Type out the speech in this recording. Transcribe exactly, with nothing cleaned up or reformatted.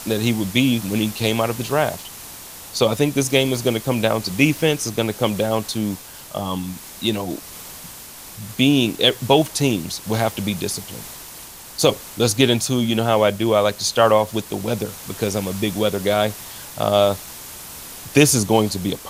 that he would be when he came out of the draft. So I think this game is going to come down to defense. It's going to come down to, um, you know, being both teams will have to be disciplined. So let's get into, you know, how I do. I like to start off with the weather because I'm a big weather guy. Uh, this is going to be a